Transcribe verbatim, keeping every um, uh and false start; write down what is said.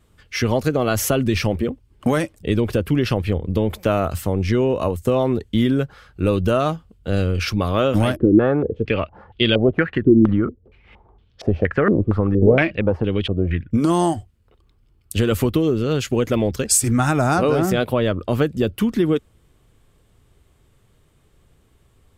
Je suis rentré dans la salle des champions. Ouais. Et donc, t'as tous les champions. Donc, t'as Fangio, Hawthorne, Hill, Lauda, euh, Schumacher, ouais. Raikkonen, et cetera. Et la voiture qui est au milieu, c'est Scheckter en soixante-dix-neuf. Ouais. Et ben, c'est la voiture de Gilles. Non. J'ai la photo, je pourrais te la montrer. C'est malade. Ouais, hein? Ouais, c'est incroyable. En fait, il y a toutes les voitures.